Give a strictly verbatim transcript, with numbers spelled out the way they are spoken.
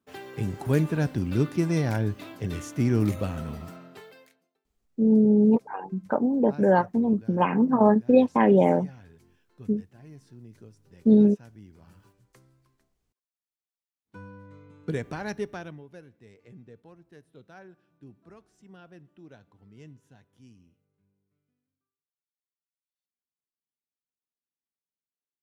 Encuentra tu look ideal en estilo urbano. Ừ, nhưng mà cũng được được, nhưng mình cũng ráng thôi, chứ biết sao giờ. Con detalles únicos de Mm. Casa Viva. Prepárate para moverte en Deportes Total. Tu próxima aventura comienza aquí.